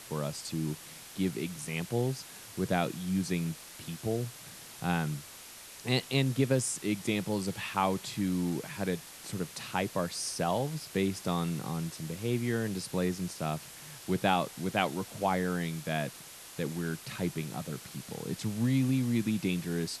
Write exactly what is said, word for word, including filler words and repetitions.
for us to give examples without using people, um, and, and give us examples of how to how to sort of type ourselves based on, on some behavior and displays and stuff without without requiring that that we're typing other people. It's really, really dangerous